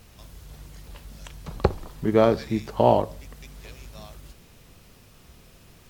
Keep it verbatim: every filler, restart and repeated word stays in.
Because he thought